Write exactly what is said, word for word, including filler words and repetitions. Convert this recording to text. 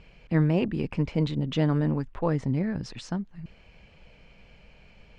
There may be a contingent of gentlemen with poisoned arrows or something.